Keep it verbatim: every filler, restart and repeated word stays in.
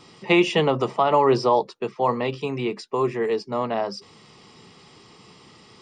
Anticipation of the final result before making the exposure is known as